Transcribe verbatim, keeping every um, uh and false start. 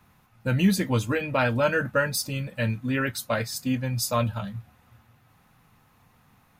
The music was written by Leonard Bernstein and lyrics by Stephen Sondheim.